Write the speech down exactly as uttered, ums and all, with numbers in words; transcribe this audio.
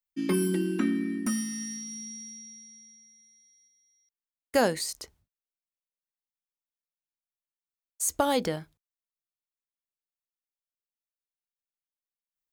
Ghost. Spider.